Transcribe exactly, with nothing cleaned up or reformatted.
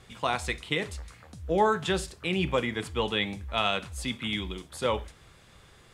classic kit, or just anybody that's building uh, C P U loop. So